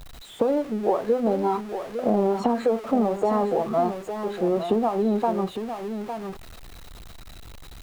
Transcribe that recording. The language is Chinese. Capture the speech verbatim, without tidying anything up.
所以我认为呢，呃，像是父母在我们就是寻找另一半的寻找另一半的